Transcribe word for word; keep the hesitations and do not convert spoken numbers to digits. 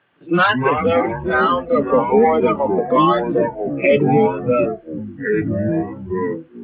It's not the very sound of the whoredom of the garden, Edward the